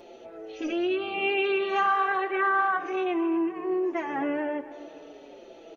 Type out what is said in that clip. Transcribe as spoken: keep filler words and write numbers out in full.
Shri